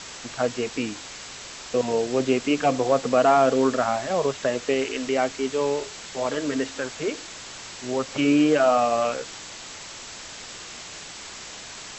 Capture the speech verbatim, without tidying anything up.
था जेपी। तो वो जेपी का बहुत बड़ा रोल रहा है। और उस टाइम पे इंडिया की जो फॉरेन मिनिस्टर थी वो थी